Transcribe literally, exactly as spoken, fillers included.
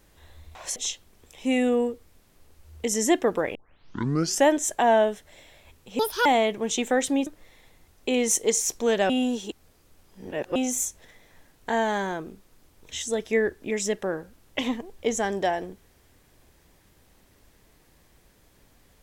who is a zipper brain. In the sense of his head, when she first meets him, is, is split up. He, he, he's, um, she's like, your, your zipper is undone.